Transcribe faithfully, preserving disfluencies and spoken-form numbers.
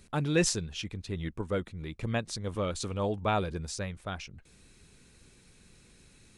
And listen, she continued provokingly, commencing a verse of an old ballad in the same fashion.